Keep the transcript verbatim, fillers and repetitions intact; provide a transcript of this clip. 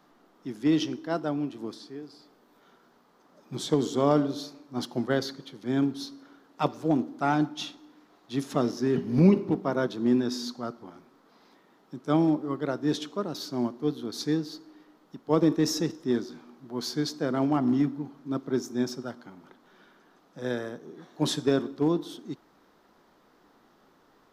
e vejo em cada um de vocês, nos seus olhos, nas conversas que tivemos, a vontade de fazer muito por Pará de Minas nesses quatro anos. Então, eu agradeço de coração a todos vocês e podem ter certeza, vocês terão um amigo na presidência da Câmara. É, considero todos e